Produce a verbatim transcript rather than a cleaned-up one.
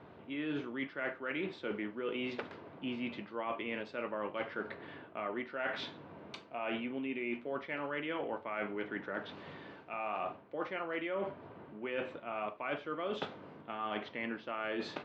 is retract ready, so it'd be real easy easy to drop in a set of our electric uh, retracts. Uh, you will need a four channel radio or five with retracts. Uh, four channel radio with uh, five servos, uh, like standard size